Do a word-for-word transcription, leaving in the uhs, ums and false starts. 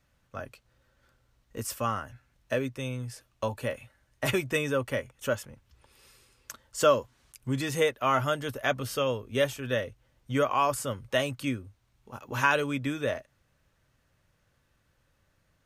Like, it's fine. Everything's okay. Everything's okay. Trust me. So, we just hit our hundredth episode yesterday. You're awesome. Thank you. How do we do that?